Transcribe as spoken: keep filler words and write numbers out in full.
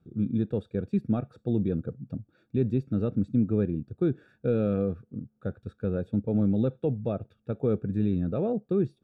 литовский артист Маркс Полубенко. Там, лет десять назад мы с ним говорили. Такой, э, как это сказать, он, по-моему, лэптоп-бард такое определение давал. То есть